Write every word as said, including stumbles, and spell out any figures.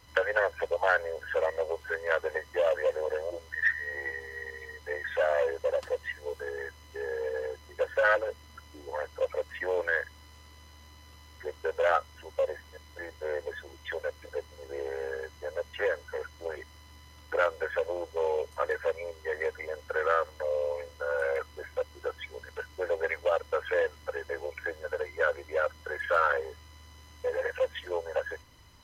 La finanza domani saranno consegnate le chiavi alle ore undici dei S A E dalla frazione di, di Casale, un'altra frazione che vedrà su parecchie imprese le soluzioni applicative di emergenza, per cui grande saluto alle famiglie che rientreranno in eh, queste abitazioni. Per quello che riguarda sempre le consegne delle chiavi di altre S A E e delle frazioni, la settimana